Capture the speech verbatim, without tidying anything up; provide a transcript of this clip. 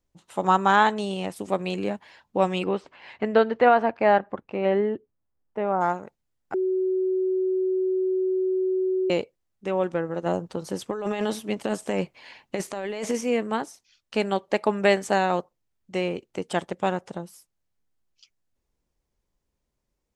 fa- mamá ni a su familia o amigos, ¿en dónde te vas a quedar? Porque él te va a devolver, ¿verdad? Entonces, por lo menos mientras te estableces y demás, que no te convenza o de, de echarte para atrás.